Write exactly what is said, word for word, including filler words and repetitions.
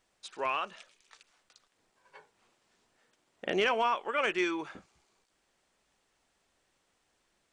rod. And you know what? We're going to do